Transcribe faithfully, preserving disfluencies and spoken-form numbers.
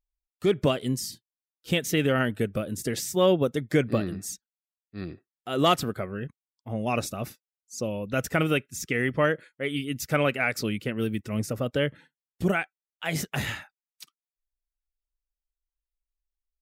good buttons. Can't say there aren't good buttons. They're slow, but they're good buttons. Mm. Mm. Uh, lots of recovery, a lot of stuff. So that's kind of like the scary part, right? It's kind of like Axel. You can't really be throwing stuff out there. But I, I, I